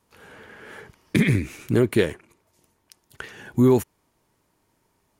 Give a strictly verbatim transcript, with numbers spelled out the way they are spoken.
Okay. We will